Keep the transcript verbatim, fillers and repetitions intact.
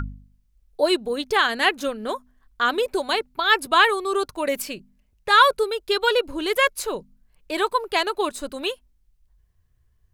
ওই বইটা আনার জন্য আমি তোমায় পাঁচবার অনুরোধ করেছি, তাও তুমি কেবলই ভুলে যাচ্ছ। এরকম কেন করছো তুমি?